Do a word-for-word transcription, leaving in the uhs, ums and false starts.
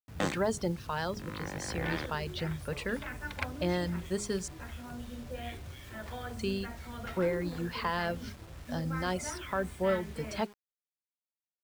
The Dresden Files, which is a series by Jim Butcher, and this is see where you have a nice hard-boiled detective